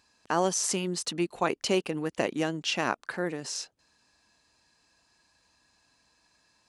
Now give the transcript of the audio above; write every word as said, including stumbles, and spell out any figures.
Alice seems to be quite taken with that young chap, Curtis.